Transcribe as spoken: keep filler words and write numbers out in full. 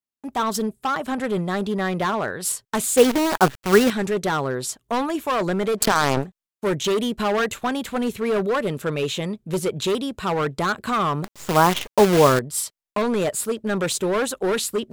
one thousand five hundred ninety-nine dollars, a saving of three hundred dollars, only for a limited time. For J D Power twenty twenty-three award information, visit j d power dot com slash awards. Only at Sleep Number stores or Sleep